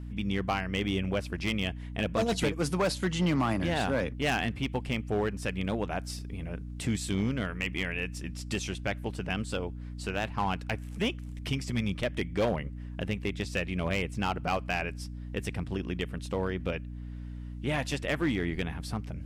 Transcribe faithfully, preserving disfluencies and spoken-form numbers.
be nearby or maybe in West Virginia, and a bunch oh, that's of people, right. It was the West Virginia miners, yeah, right? Yeah, and people came forward and said, you know, well, that's you know too soon, or maybe or it's it's disrespectful to them. So so that haunt, I think Kings Dominion kept it going. I think they just said, you know, hey, it's not about that. It's it's a completely different story. But yeah, just every year you're going to have something.